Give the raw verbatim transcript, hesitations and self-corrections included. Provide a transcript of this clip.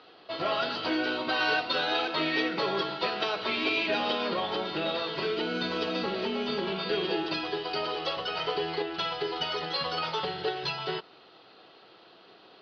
Runs through my bloody road, and my feet are on the blue note.